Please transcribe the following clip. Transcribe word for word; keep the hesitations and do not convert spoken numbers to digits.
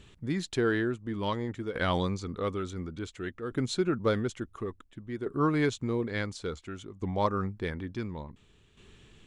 These terriers belonging to the Allens and others in the district are considered by Mister Cook to be the earliest known ancestors of the modern Dandy Dinmont.